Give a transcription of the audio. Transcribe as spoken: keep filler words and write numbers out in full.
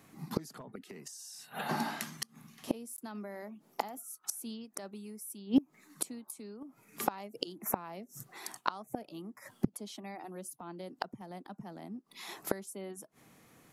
Please call the case. Case number S C W C two two five eight five, Alpha Incorporated, petitioner and respondent appellant appellant versus